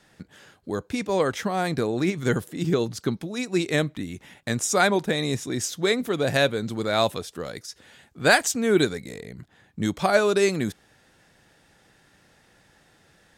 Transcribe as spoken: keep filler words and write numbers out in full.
where people are trying to leave their fields completely empty and simultaneously swing for the heavens with alpha strikes. That's new to the game. New piloting, new...